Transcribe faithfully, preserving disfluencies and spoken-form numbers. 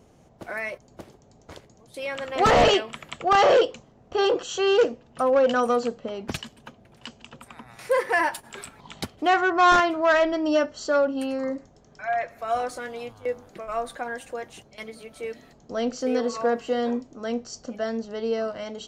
Alright. We'll see you on the next video. Wait! Wait! Pink sheep! Oh wait, no, those are pigs. Never mind, we're ending the episode here. Alright, follow us on YouTube, follow us Connor's Twitch and his YouTube. Links in the description, links to Ben's video and his